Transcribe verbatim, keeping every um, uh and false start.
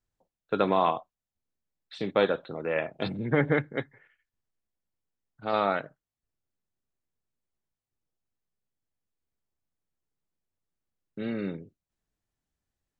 ただまあ、心配だったので、はい。うん。